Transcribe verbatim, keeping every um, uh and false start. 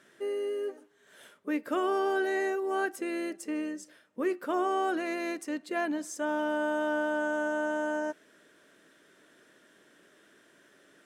We call it what it is, we call it a genocide.